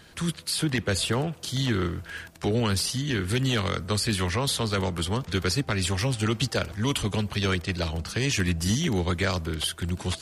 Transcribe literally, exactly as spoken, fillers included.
tous ceux des patients qui euh, pourront ainsi venir dans ces urgences sans avoir besoin de passer par les urgences de l'hôpital. L'autre grande priorité de la rentrée, je l'ai dit, au regard de ce que nous constatons